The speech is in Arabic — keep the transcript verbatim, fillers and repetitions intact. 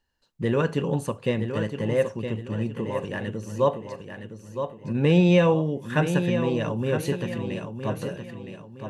دلوقتي الأونصة بكام؟ تلات آلاف وتلتمية دولار، يعني بالظبط يعني بالظبط مية وخمسة في المية أو مية وستة في المية. طب